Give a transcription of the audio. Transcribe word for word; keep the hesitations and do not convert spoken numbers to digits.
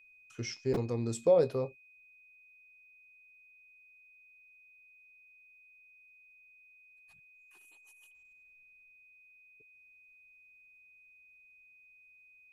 ce que je fais en termes de sport, et toi?